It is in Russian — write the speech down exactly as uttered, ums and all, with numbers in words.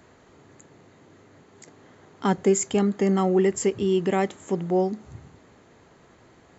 а ты с кем ты на улице и играть в футбол